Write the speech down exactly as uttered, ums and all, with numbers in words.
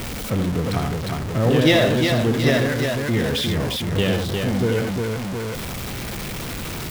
a little bit of time. time. I always yeah, yeah, yeah, yeah, yeah, years, years, years. Yeah, yeah. The, the,